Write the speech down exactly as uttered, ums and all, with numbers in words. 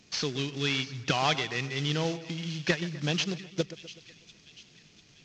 absolutely dogged. And, and you know, you, got, you mentioned the, the